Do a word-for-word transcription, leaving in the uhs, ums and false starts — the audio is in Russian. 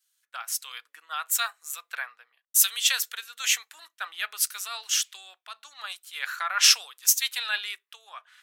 Да, стоит гнаться за трендами. Совмещая с предыдущим пунктом, я бы сказал, что подумайте хорошо, действительно ли то,